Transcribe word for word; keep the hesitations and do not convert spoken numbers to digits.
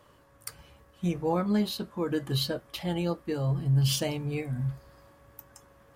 He warmly supported the Septennial Bill in the same year.